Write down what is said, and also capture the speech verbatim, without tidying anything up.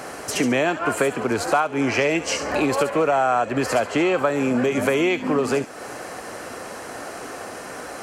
Investimento feito pelo Estado ingente em estrutura administrativa, em veículos, em